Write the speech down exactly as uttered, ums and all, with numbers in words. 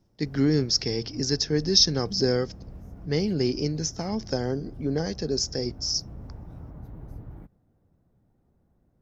The Groom's cake is a tradition observed mainly in the southern United States.